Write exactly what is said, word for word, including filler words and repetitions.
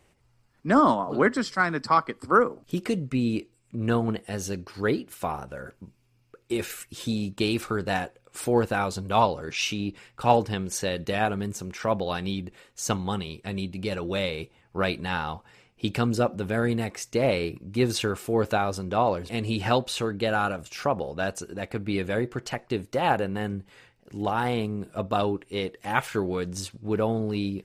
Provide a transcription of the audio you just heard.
No, we're just trying to talk it through. He could be known as a great father if he gave her that four thousand dollars. She called him and said, Dad, I'm in some trouble. I need some money. I need to get away right now. He comes up the very next day, gives her four thousand dollars, and he helps her get out of trouble. That's that could be a very protective dad, and then lying about it afterwards would only